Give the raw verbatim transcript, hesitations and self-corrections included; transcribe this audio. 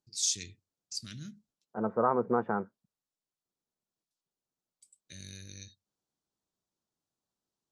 الشاي تسمعنها؟ انا بصراحه ما اسمعش عنها. آه